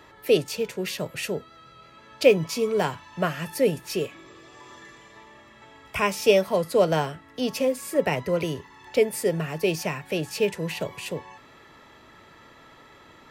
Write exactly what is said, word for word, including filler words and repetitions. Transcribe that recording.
肺切除手术，震惊了麻醉界。他先后做了一千四百多例针刺麻醉下肺切除手术。